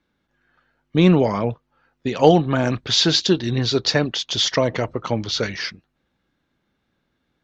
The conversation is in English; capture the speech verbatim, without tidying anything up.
Meanwhile, the old man persisted in his attempt to strike up a conversation.